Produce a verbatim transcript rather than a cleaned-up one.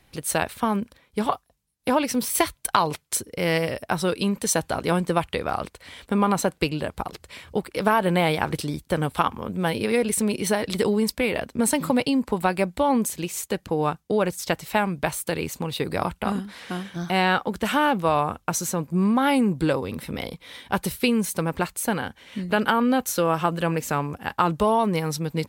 lite så här, fan, jag har, jag har liksom sett allt, eh, alltså inte sett allt, jag har inte varit överallt, men man har sett bilder på allt. Och världen är jävligt liten och fan, men jag är liksom så här, lite oinspirerad. Men sen kom jag in på Vagabonds lista på årets trettiofem bästa resmål tjugo arton. Mm, mm, mm. Eh, och det här var alltså sånt mindblowing för mig, att det finns de här platserna. Mm. Bland annat så hade de liksom Albanien som ett nytt